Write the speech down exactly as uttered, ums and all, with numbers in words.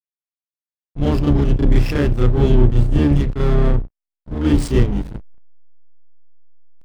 можно будет обещать за голову бездельника рублей семьдесят.